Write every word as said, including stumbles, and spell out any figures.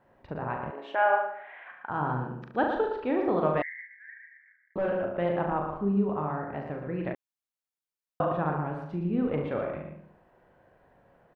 to that in the show. Um, let's switch gears a little bit. A little bit about who you are as a reader. What genres do you enjoy?